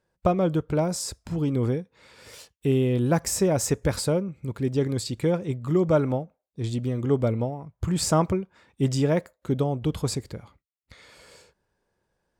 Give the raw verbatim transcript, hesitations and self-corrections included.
pas mal de place pour innover. Et l'accès à ces personnes, donc les diagnostiqueurs, est globalement, et je dis bien globalement, plus simple et direct que dans d'autres secteurs.